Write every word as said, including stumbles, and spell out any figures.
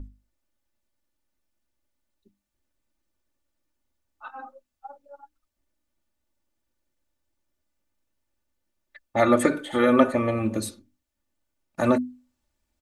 على فكرة أنا كمان بس. أنا